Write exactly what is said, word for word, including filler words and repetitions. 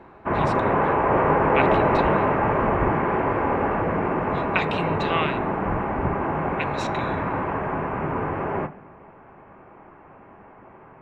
He's gone. Back in time. Back in time. I must go.